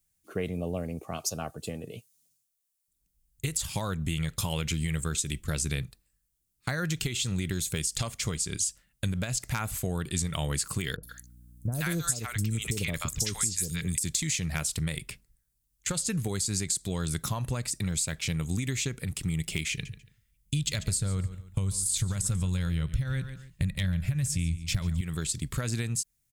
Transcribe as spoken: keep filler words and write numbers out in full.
creating the learning prompts and opportunity. It's hard being a college or university president. Higher education leaders face tough choices, and the best path forward isn't always clear. Neither is how to communicate about the choices that an institution has to make. Trusted Voices explores the complex intersection of leadership and communication. Each episode, hosts Teresa Valerio Parrott and Aaron Hennessy chat with university presidents,